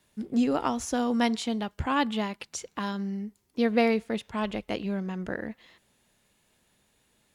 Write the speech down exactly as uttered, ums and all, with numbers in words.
You also mentioned a project, um, your very first project that you remember.